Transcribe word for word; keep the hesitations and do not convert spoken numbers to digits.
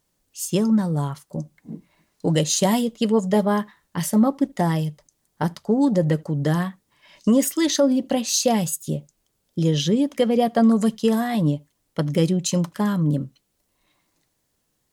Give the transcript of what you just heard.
Сел на лавку. Угощает его вдова, а сама пытает: откуда да куда, не слышал ли про счастье. Лежит, говорят, оно в океане, под горючим камнем.